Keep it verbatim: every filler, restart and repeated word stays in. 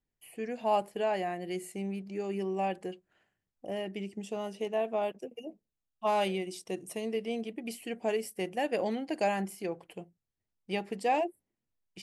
Sürü hatıra, yani resim, video, yıllardır e, birikmiş olan şeyler vardı ve hayır, işte senin dediğin gibi bir sürü para istediler ve onun da garantisi yoktu. Yapacağız.